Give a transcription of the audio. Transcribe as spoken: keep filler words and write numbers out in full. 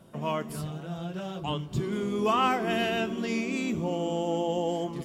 hearts unto our heavenly home.